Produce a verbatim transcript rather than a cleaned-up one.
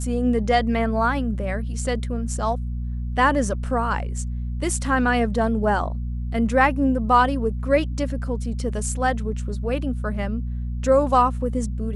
Seeing the dead man lying there, he said to himself, "That is a prize. This time I have done well," and dragging the body with great difficulty to the sledge which was waiting for him, drove off with his booty.